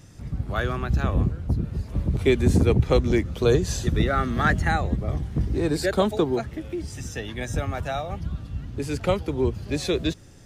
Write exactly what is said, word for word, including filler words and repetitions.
Why you on my towel? Okay, this is a public place. Yeah, but you're on my towel, bro. Yeah, this is comfortable. What the fucking beach to say? You gonna sit on my towel? This is comfortable. This should. This